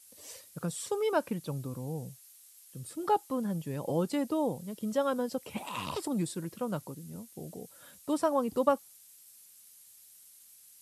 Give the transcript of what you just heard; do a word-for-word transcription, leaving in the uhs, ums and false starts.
약간 숨이 막힐 정도로 좀 숨가쁜 한 주예요. 어제도 그냥 긴장하면서 계속 뉴스를 틀어 놨거든요. 보고 또 상황이 또 바